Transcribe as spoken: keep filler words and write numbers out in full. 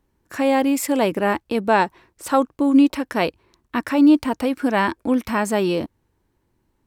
खायारि सोलायग्रा एबा साउतपौनि थाखाय आखाइनि थाथायफोरा उल्था जायो।